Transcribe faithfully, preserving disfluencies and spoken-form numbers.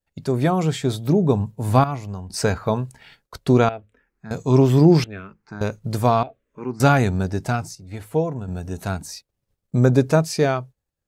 I to wiąże się z drugą ważną cechą, która rozróżnia te dwa rodzaje medytacji, dwie formy medytacji. Medytacja